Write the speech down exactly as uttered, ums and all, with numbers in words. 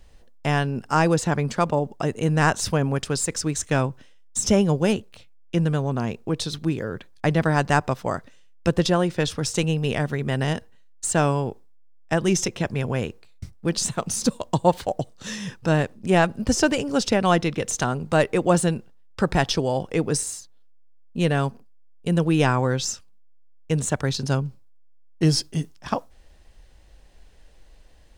And I was having trouble in that swim, which was six weeks ago, staying awake in the middle of the night, which is weird. I never had that before. But the jellyfish were stinging me every minute. So at least it kept me awake, which sounds still awful. But yeah, so the English Channel, I did get stung, but it wasn't perpetual. It was, you know, in the wee hours in the separation zone. Is it how